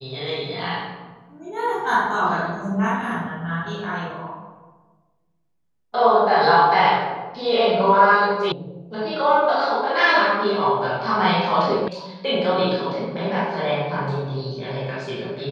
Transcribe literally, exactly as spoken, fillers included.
อะไรอย่างเงี้ยไม่น่าจะตัดต่อกันจนได้ขนาดนั้นนะ เอ ไอ เหรอเออแต่เราแต่พี่เองก็ว่าจริงแล้วพี่ก็ว่าเออเขาก็น่ารักดีออกแบบทำไมเขาถึงติ่งเกาหลีเขาถึงไม่แบบแสดงความยินดีอะไรกับศิลปิน